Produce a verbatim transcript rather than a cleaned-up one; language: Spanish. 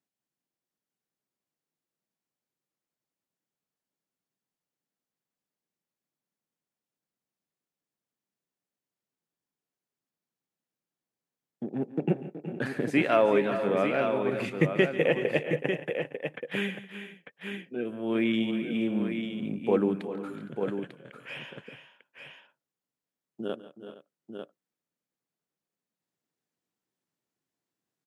Sí, ah, bueno, pero Sí, ah, hágalo bueno, pero hágalo porque porque es muy muy, muy impoluto. impoluto, impoluto. No, no, no.